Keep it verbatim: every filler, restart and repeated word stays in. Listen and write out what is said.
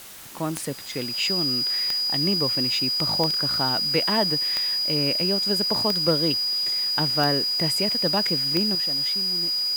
הקונספט של לישון, אני באופן אישי פחות ככה בעד, היות וזה פחות בריא. אבל תעשיית הטבק הבינו שאנשים